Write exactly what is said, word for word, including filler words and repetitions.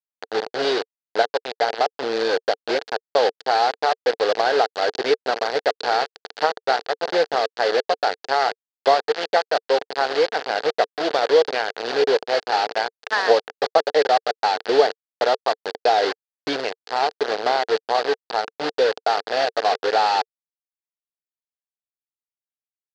นี่แล้วก็มีการมัดมือจัดเลี้ยงขันโตกช้างครับเป็นผลไม้หลากหลายชนิดนำมาให้กับช้างท่ามกลางนักท่องเที่ยวชาวไทยและก็ต่างชาติก่อนจะมีการจัดโรงทานเลี้ยงอาหารให้กับผู้มาร่วมงานนี้ไม่รวมแค่ช้างนะคนก็จะได้รับประทานด้วยรับความสนใจที่เห็นช้างจำนวนมากโดยเฉพาะลูกช้างที่เดินตามแม่ตลอดเวลา